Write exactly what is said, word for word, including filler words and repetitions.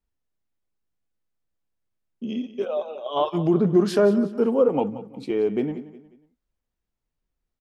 Ya, abi burada görüş ayrılıkları var ama şey, benim